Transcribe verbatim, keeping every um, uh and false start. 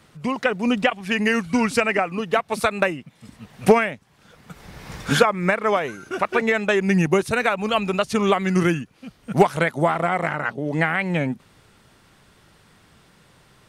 duulkat bu nu jàpp fii ngay duul Sénégal nu jàpp sa ndey point nous a merde waay fàtta ngeen ndey nit ñi ba Sénégal mënu am da ndax sunu làmmiñ nu rëy wax rek waa raaraara ŋaaŋ